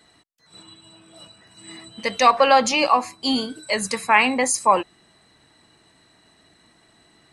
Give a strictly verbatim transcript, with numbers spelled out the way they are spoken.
The topology of "E" is defined as follows.